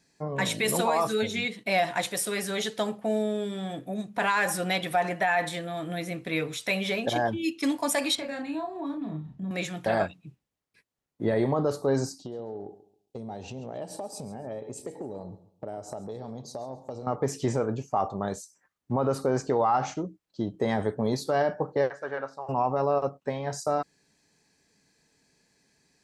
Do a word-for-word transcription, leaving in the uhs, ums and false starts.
As Não, não pessoas gostam. hoje, é, as pessoas hoje estão com um prazo, né, de validade no- nos empregos. Tem gente É, que, que não consegue chegar nem a um ano no mesmo é. trabalho. E aí uma das coisas que eu imagino é só assim, né? É especulando, para saber realmente só fazendo uma pesquisa de fato, mas uma das coisas que eu acho que tem a ver com isso é porque essa geração nova ela tem essa